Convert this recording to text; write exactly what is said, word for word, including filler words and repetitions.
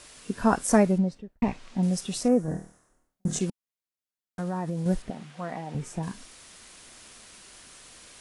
She caught sight of Mister Peck and Mister Saver, and she arriving with them where Annie sat.